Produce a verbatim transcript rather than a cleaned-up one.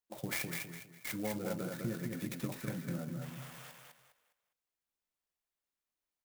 Crochet, jouant de la batterie avec Victor Feldman.